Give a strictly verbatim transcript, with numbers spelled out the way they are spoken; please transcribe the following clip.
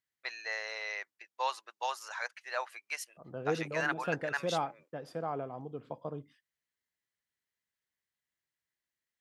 بال بتبوظ بتبوظ حاجات كتير أوي في الجسم، ده غير فعشان إن هو كده أنا باقول مثلًا لك أنا مش تأثيرها تأثيرها على العمود الفقري.